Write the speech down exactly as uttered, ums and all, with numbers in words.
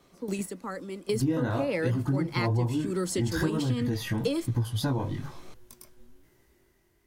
Police department is prepared for an active shooter situation if pour son savoir-vivre.